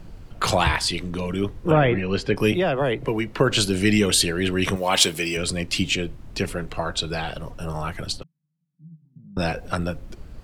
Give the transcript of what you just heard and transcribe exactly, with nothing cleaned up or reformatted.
class you can go to, right? Realistically, yeah, right. But we purchased a video series where you can watch the videos and they teach you different parts of that and, and all that kind of stuff. That on the